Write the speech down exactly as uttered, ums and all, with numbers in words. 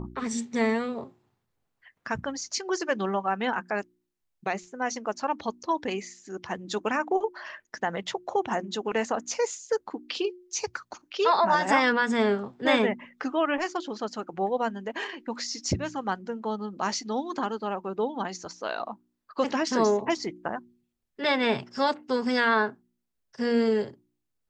아, 진짜요? 가끔씩 친구 집에 놀러 가면 아까 말씀하신 것처럼 버터 베이스 반죽을 하고 그다음에 초코 반죽을 해서 체스 쿠키, 체크 어, 쿠키 어, 맞아요? 맞아요, 맞아요. 네네. 네. 그거를 해서 줘서 저희가 먹어봤는데 역시 집에서 만든 거는 맛이 너무 다르더라고요. 너무 맛있었어요. 그것도 할 수 있, 할 그쵸. 수 있어요? 네네. 그것도 그냥 그